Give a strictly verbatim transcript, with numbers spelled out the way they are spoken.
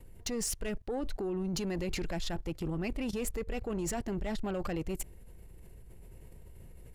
ce spre pod, cu o lungime de circa șapte kilometri, este preconizat în preajma localității